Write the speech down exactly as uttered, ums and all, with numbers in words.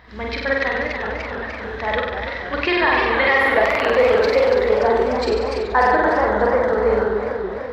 మంచి ఫలితాలను పొందుతారు. ముఖ్యంగా కుంభరాశి వారికి అద్భుతంగా ఉండబోతుంది.